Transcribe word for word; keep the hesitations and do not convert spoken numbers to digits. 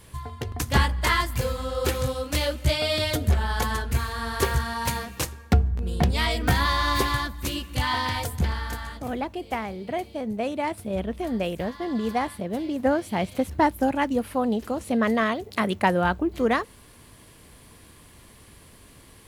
Cartas do meu tendo amar, miña irmá fica estar. Hola, que tal, recendeiras e recendeiros? Benvidas e benvidos a este espazo radiofónico semanal dedicado á cultura